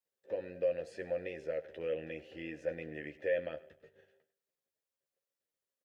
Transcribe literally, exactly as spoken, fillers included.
Donosimo niz aktuelnih i zanimljivih tema.